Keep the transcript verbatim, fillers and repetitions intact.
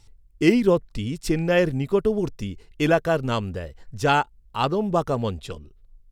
এই হ্রদটি চেন্নাইয়ের নিকটবর্তী এলাকার নাম দেয়, যা আদমবাকাম অঞ্চল।